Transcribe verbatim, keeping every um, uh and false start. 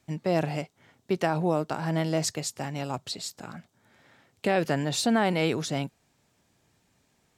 perhe pitää huolta hänen leskestään ja lapsistaan. Käytännössä näin ei usein